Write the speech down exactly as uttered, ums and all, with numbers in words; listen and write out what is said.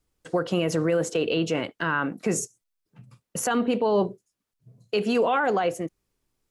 working as a real estate agent, because um, some people, if you are licensed